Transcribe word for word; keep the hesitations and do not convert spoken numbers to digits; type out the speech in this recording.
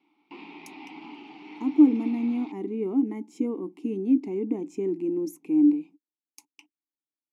Apple mananyiewo ariyo nachiewo okinyi tayudo achiel gi nus kende.